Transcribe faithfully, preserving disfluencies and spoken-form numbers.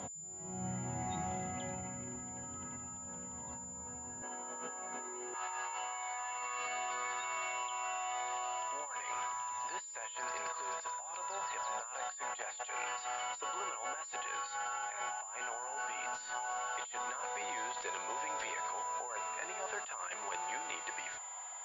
In a moving vehicle or at any other time when you need to be